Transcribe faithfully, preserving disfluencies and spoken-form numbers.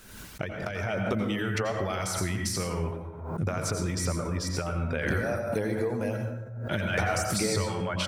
I, I had the mirror drop last week, so that's at least, I'm at least done there. Yeah, there you go, man. And I have so much